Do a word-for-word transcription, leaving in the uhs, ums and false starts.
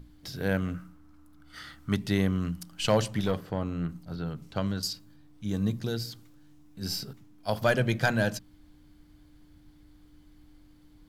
ähm, mit dem Schauspieler von, also Thomas Ian Nicholas, ist auch weiter bekannt als